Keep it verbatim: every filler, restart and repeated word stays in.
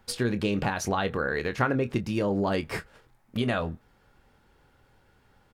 the Game Pass library. They're trying to make the deal like, you know,